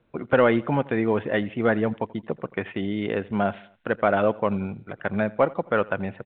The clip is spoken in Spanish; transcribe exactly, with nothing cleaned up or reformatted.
Pero ahí, como te digo, ahí sí varía un poquito porque sí es más preparado con la carne de puerco, pero también se